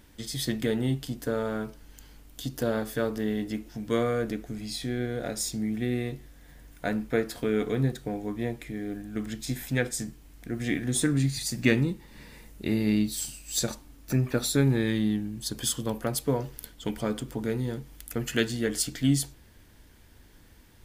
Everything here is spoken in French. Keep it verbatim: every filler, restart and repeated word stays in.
L'objectif c'est de gagner, quitte à, quitte à faire des, des coups bas, des coups vicieux, à simuler, à ne pas être euh, honnête, quoi. On voit bien que l'objectif final, c'est, l'obje- le seul objectif c'est de gagner. Et certaines personnes, euh, ça peut se trouver dans plein de sports, hein, sont prêts à tout pour gagner, hein. Comme tu l'as dit, il y a le cyclisme,